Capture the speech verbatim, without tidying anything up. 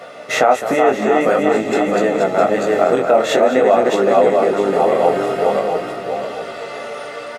ശാസ്ത്രീയ ഒരു കർഷകന്റെ വാക്കുകളിലേക്ക്